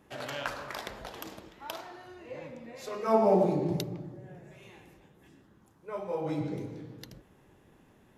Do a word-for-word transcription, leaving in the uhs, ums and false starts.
So no more weeping. No more weeping.